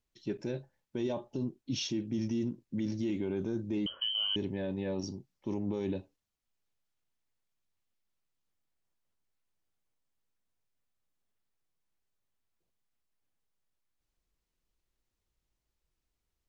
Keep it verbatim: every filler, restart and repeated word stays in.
şirkete ve yaptığın işi bildiğin bilgiye göre de değiştirim yani yazım. Durum böyle.